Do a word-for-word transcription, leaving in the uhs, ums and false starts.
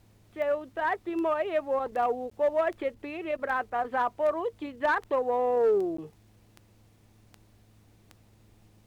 Це у таті моє вода, у кого чотири брата, запоручить за того.